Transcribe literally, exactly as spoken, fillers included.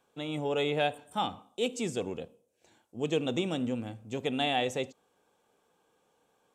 नहीं हो रही है। हाँ, एक चीज़ ज़रूर है, वो जो नदीम अंजुम है जो कि नए आई एस आई